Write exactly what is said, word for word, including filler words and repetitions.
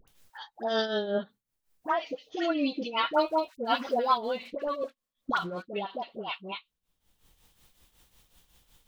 เออ ไม่ ที่มันมีจริงนะ ต้อง ต้องเชื้อ เชื้อเราเว้ย ที่ต้องขับรถไปรับแปลก ๆ เงี้ย